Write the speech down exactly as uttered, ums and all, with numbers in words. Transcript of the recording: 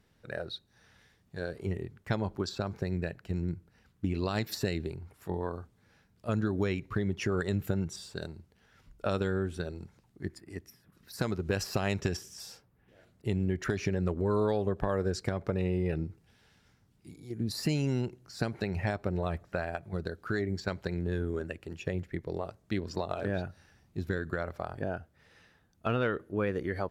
It has uh, come up with something that can be life-saving for underweight premature infants and others, and it's it's some of the best scientists in nutrition in the world are part of this company, and you know, seeing something happen like that where they're creating something new and they can change people people's lives yeah. is very gratifying. Yeah. Another way that you're helping